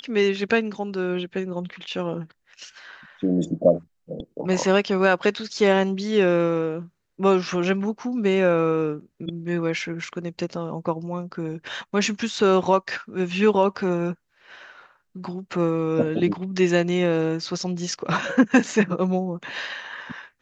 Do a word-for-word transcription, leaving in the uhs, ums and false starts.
mais j'ai pas une grande, euh, j'ai pas une grande culture. euh. C'est musical. Ouais, Mais c'est d'accord. vrai que ouais, après tout ce qui est R and B, euh, moi je- j'aime beaucoup, mais euh, mais ouais, je, je connais peut-être un- encore moins que. Moi, je suis plus euh, rock, euh, vieux rock, euh, groupe, euh, les groupes des années euh, soixante-dix quoi. C'est vraiment.